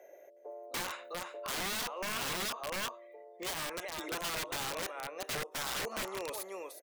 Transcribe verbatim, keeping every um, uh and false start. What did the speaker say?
lah lah halo halo halo ini anak gila banget banget tahu menyus